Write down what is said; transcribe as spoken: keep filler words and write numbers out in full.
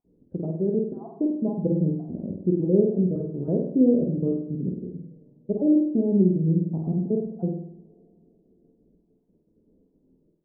So libraries are also small business owners who live and work right here in the York community. They understand the unique challenges of